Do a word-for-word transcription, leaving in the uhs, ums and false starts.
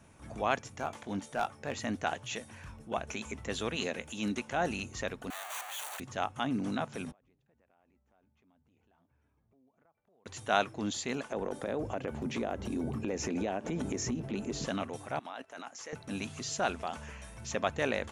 kwart ta' punt ta' persentaġġ, waqt li t-teżorier jindika li ser ikun ta' għajnuna fil-Baġit Federali tal-ġimgħa d-dieħla. Rapport tal-Kunsill Ewropew għar-Refuġjati u l-Eżiljati jsib li s-sena l-oħra Malta naqset milli ssalva seba' elef